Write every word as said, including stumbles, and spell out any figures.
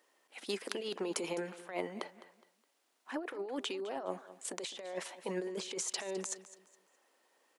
If you could lead me to him, friend. I would reward you well, said the sheriff in malicious tones.